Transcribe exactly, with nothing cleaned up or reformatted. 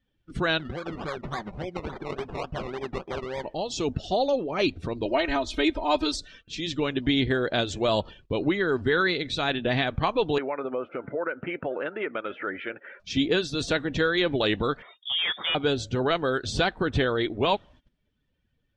friend, Holman is going to talk about a little bit later on. Also, Paula White from the White House Faith Office, she's going to be here as well. But we are very excited to have probably one of the most important people in the administration. She is the Secretary of Labor, Chavez DeRemer. Secretary, welcome.